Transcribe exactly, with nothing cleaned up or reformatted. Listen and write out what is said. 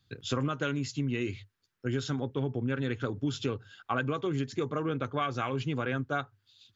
srovnatelný s tím jejich. Takže jsem od toho poměrně rychle upustil. Ale byla to vždycky opravdu jen taková záložní varianta,